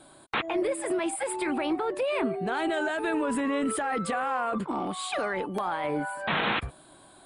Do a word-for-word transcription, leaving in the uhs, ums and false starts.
And this is my sister, Rainbow Dim. nine eleven was an inside job. Oh, sure it was.